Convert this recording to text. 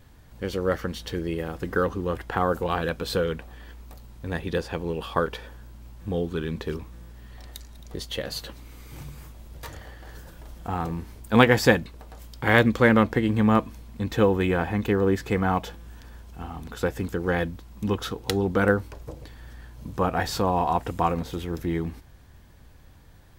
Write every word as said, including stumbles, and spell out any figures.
There's a reference to the uh, the Girl Who Loved Power Glide episode, and that he does have a little heart molded into his chest. Um, and like I said, I hadn't planned on picking him up until the uh, Henkei release came out, because um, I think the red looks a little better. But I saw Optibotimus's review,